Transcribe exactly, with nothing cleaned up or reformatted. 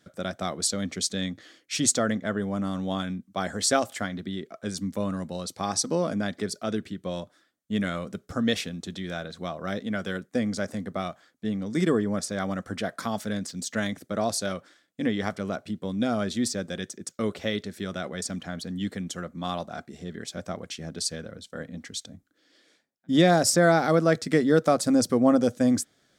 that I thought was so interesting. She's starting every one-on-one by herself, trying to be as vulnerable as possible. And that gives other people, you know, the permission to do that as well, right? You know, there are things I think about being a leader where you want to say, I want to project confidence and strength, but also, you know, you have to let people know, as you said, that it's it's okay to feel that way sometimes, and you can sort of model that behavior. So I thought what she had to say there was very interesting. Yeah, Sarah, I would like to get your thoughts on this, but one of the things